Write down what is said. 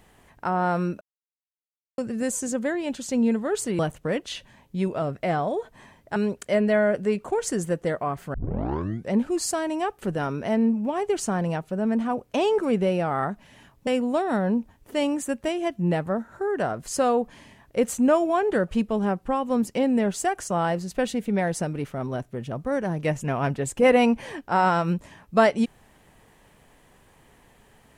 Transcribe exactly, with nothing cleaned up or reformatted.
Um, this is a very interesting university, Lethbridge, U of L, um, and there are the courses that they're offering, and who's signing up for them, and why they're signing up for them, and how angry they are. They learn things that they had never heard of. So it's no wonder people have problems in their sex lives, especially if you marry somebody from Lethbridge, Alberta. I guess, no, I'm just kidding. Um, but you